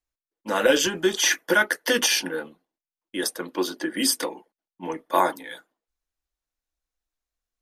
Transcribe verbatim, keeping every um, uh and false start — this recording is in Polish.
Należy być praktycznym. Jestem pozytywistą, mój panie.